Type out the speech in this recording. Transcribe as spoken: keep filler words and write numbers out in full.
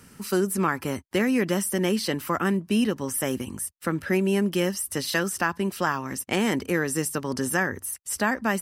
Foods Market. They're your destination for unbeatable savings. From premium gifts to show-stopping flowers and irresistible desserts. Start by